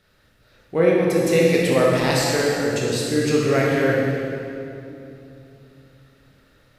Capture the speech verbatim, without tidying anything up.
We're able to take it to our pastor or to a spiritual director